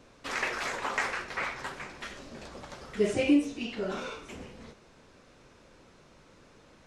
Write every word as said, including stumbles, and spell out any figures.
The second speaker